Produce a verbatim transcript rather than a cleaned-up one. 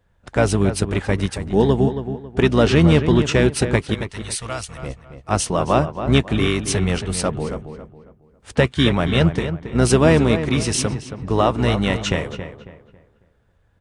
отказываются приходить в голову, предложения получаются какими-то несуразными, а слова не клеятся между собой. В такие моменты, называемые кризисом, главное не отчаиваться.